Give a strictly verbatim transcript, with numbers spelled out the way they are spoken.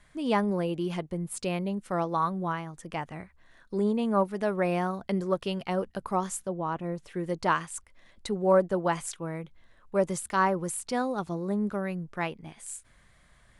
The young lady had been standing for a long while together, leaning over the rail and looking out across the water through the dusk toward the westward, where the sky was still of a lingering brightness.